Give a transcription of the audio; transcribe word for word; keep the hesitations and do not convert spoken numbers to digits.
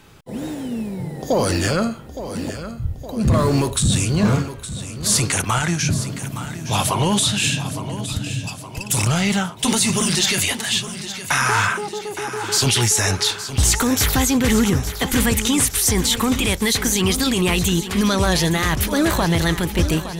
Olha, olha, comprar uma cozinha, cinco armários, cinco armários, lava-louças, lava-louças, torneira. Então, mas e o barulho das gavetas? Ah, são deslizantes. Descontos que fazem barulho. Aproveite quinze por cento de desconto direto nas cozinhas da linha I D, numa loja, na app ou em leroy merlin ponto pt.